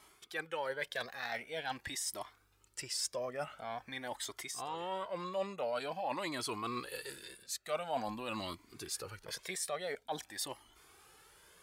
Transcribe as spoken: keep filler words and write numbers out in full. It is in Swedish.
Vilken dag i veckan är eran pissdag? Tisdagar. Ja, min är också tisdag. Ja, om någon dag. Jag har nog ingen så, men ska det vara någon, då är det nog en tisdag faktiskt. Alltså, tisdag är ju alltid så.